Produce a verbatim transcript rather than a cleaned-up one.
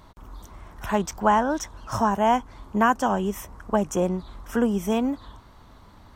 Rhaid gweld, chwarae, nad oedd, wedyn, flwyddyn,